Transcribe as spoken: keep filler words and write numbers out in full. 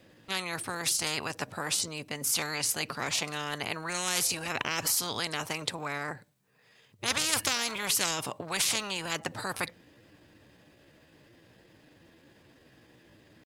on your first date with the person you've been seriously crushing on and realize you have absolutely nothing to wear. Maybe you find yourself wishing you had the perfect